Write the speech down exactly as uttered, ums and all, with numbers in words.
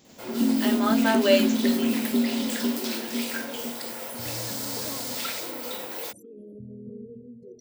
I'm on my way to the lead.